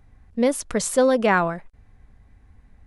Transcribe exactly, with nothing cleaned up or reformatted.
Miss Priscilla Gower.